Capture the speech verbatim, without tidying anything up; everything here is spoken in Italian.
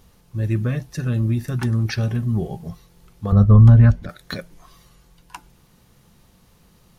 Marybeth la invita a denunciare l'uomo, ma la donna riattacca.